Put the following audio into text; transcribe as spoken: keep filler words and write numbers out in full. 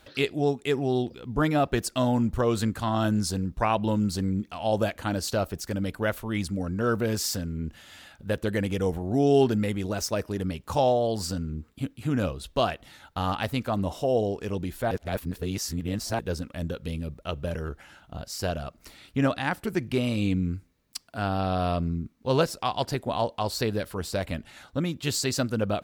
It will it will bring up its own pros and cons and problems and all that kind of stuff. It's going to make referees more nervous and that they're going to get overruled and maybe less likely to make calls, and who knows. But uh, I think on the whole, it'll be fast and face, and that doesn't end up being a, a better uh, setup. You know, after the game, um, well, let's. I'll take. I'll, I'll save that for a second. Let me just say something about